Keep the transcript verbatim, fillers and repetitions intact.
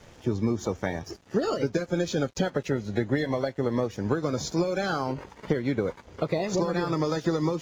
molecules move so fast. Really? The definition of temperature is the degree of molecular motion. We're going to slow down. Here, you do it. Okay. Slow down the molecular motion.